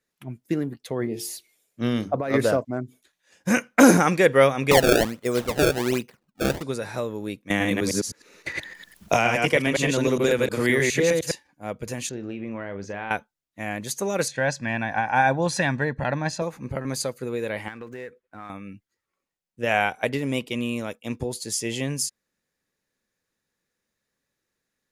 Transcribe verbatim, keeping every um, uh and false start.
I'm feeling victorious. Mm, How about yourself, that. man? I'm good, bro. I'm good. Um, it was a hell of a week. Last week was a hell of a week, man. It was. Uh, I think I mentioned a little bit of a career shift, uh, potentially leaving where I was at, and just a lot of stress, man. I, I I will say I'm very proud of myself. I'm proud of myself for the way that I handled it. Um, that I didn't make any like impulse decisions.